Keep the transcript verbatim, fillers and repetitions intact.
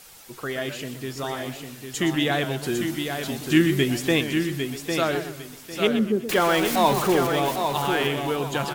creation, design, to be able to, to, be able to do these things. Do these things. So, so him just going, oh cool, well, I will just